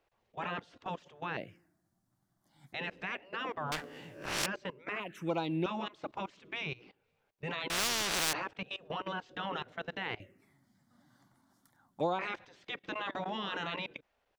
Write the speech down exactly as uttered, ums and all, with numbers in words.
what I'm supposed to weigh. And if that number doesn't match what I know I'm supposed to be, then I know that I have to eat one less donut for the day. Or I have to skip the number one and I need to